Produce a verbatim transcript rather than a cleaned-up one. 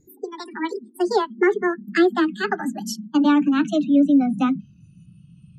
So here, multiple iStack capable switch, and they are connected using the stack